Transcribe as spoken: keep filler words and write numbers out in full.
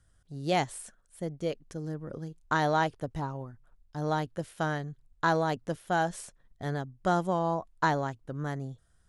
"Yes," said Dick deliberately. "I like the power. I like the fun. I like the fuss. And above all, I like the money."